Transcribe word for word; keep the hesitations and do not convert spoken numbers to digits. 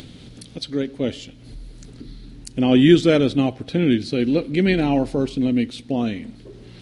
That's a great question. And I'll use that as an opportunity to say, look, give me an hour first and let me explain.